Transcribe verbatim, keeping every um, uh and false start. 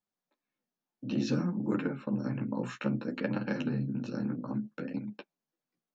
Dieser wurde von einem Aufstand der Generäle in seinem Amt beengt.